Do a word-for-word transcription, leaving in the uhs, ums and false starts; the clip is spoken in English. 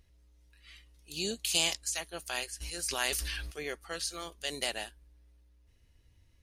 You can't sacrifice his life for your personal vendetta.